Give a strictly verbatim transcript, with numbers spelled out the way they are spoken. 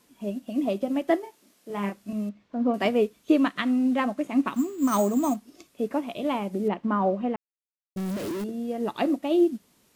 hiển hiển thị trên máy tính ấy, là um, thường thường tại vì khi mà anh ra một cái sản phẩm màu đúng không, thì có thể là bị lệch màu hay là bị lỗi một cái